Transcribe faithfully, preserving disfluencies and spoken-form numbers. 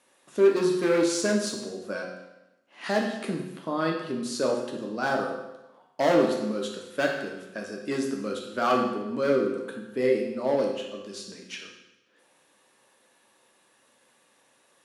it is very sensible that, had he confined himself to the latter, always the most effective as it is the most valuable mode of conveying knowledge of this nature,